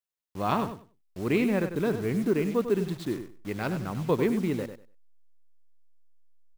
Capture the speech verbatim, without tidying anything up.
Wow, ஒரே நேரத்துல ரெண்டு ரெயின்போ தெரிஞ்சுச்சு. என்னால நம்பவே முடியல.